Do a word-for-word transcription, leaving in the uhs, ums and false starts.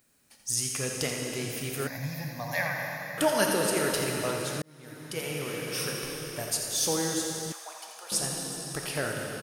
Zika, dengue fever, and even malaria. Don't let those irritating bugs ruin your day or your trip. That's Sawyer's twenty percent Picardy.